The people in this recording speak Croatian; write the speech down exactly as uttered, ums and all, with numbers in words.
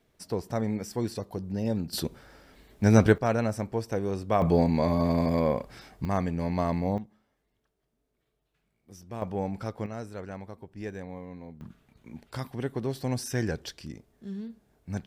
to stavim svoju svakodnevnicu. Ne znam, prije par dana sam postavio s babom, uh, maminom mamom, s babom kako nazdravljamo, kako pijedemo, ono, kako bi rekao, dosta ono seljački. Mm-hmm. Znači,